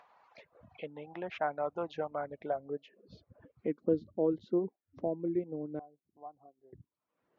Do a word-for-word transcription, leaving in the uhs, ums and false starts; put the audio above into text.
In English and other Germanic languages, it was also formerly known as one hundred.